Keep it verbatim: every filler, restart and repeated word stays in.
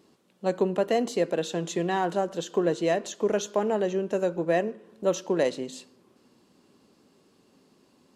La competència per a sancionar els altres col·legiats correspon a la Junta de Govern dels Col·legis.